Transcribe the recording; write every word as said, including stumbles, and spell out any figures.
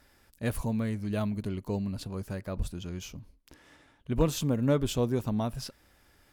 Εύχομαι η δουλειά μου και το υλικό μου να σε βοηθάει κάπως στη ζωή σου. Λοιπόν, στο σημερινό επεισόδιο θα μάθεις